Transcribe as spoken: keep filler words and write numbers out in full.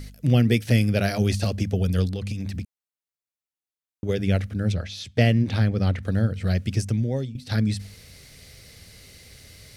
one big thing that I always tell people when they're looking to be where the entrepreneurs are, spend time with entrepreneurs, right? Because the more you, time you